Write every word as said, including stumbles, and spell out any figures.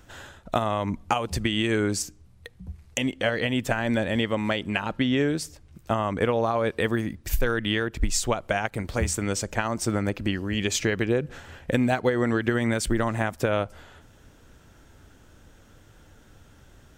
um, out to be used any, or any time that any of them might not be used. Um, it'll allow it every third year to be swept back and placed in this account so then they can be redistributed. And that way when we're doing this, we don't have to